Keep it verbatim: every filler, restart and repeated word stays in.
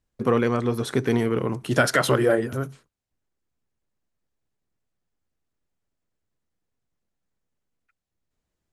problemas los dos que he tenido, pero bueno, quizás casualidad ella, ¿sabes?